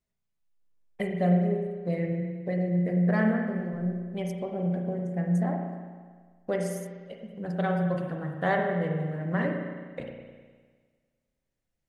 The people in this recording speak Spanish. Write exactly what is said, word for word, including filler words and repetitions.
Entonces, eh, pues desde temprano, como mi esposo no tocó descansar, pues eh, nos paramos un poquito más tarde de lo normal.